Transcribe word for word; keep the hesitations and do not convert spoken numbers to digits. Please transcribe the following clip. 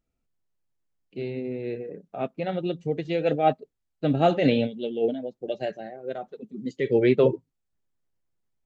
कि आपकी ना मतलब छोटी सी अगर बात संभालते नहीं है मतलब लोग ना, बस थोड़ा सा ऐसा है, अगर आपसे कुछ मिस्टेक हो गई तो